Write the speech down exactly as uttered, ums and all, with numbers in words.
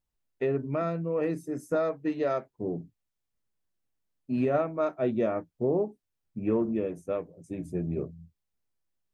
hermano es Esav de Jacob y ama a Jacob y odia a Esav, así dice Dios.